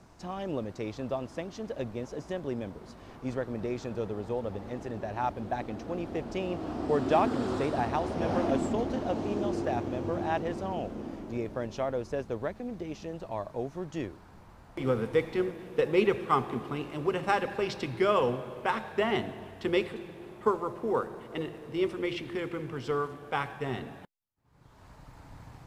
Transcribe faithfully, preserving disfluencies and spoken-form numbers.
time limitations on sanctions against assembly members. These recommendations are the result of an incident that happened back in twenty fifteen, where documents state a House member assaulted a female staff member at his home. D A Franchardo says the recommendations are overdue. You have a victim that made a prompt complaint and would have had a place to go back then to make her report, and the information could have been preserved back then.